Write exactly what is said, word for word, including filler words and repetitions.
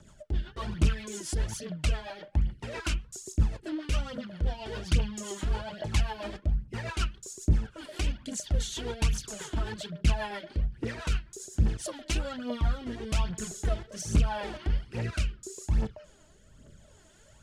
I'm bringing sexy back. The money balls don't know how to act. I'm thinking special what's behind your back. So turn around and I'll pick up the slack.